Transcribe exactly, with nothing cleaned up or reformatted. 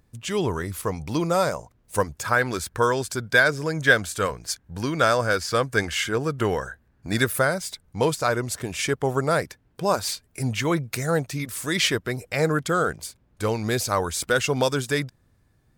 Jewelry from Blue Nile. From timeless pearls to dazzling gemstones, Blue Nile has something she'll adore. Need it fast? Most items can ship overnight. Plus, enjoy guaranteed free shipping and returns. Don't miss our special Mother's Day